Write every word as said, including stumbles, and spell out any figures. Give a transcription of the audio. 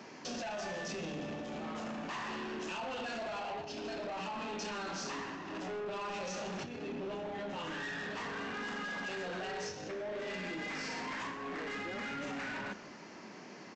two thousand ten, I want to think about, I want you to think about how many times God has completely blown your mind in the last four years.